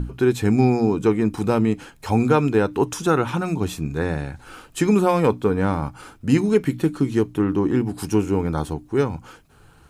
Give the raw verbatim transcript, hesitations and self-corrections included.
기업들의 재무적인 부담이 경감돼야 또 투자를 하는 것인데 지금 상황이 어떠냐. 미국의 빅테크 기업들도 일부 구조조정에 나섰고요.